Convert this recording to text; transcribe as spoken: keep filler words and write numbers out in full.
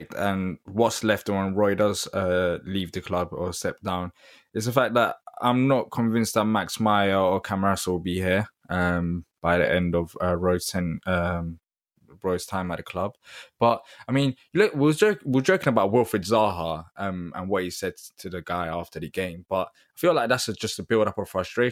and what's left when Roy does uh, leave the club or step down is the fact that I'm not convinced that Max Meyer or Camarasa will be here um, by the end of uh, Roy's, ten, um, Roy's time at the club. But, I mean, look, we were, joke, we were joking about Wilfried Zaha um, and what he said to the guy after the game, but I feel like that's a, just a build-up of frustration.